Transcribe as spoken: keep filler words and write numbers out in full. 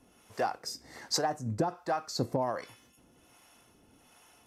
ducks. So that's Duck Duck Safari.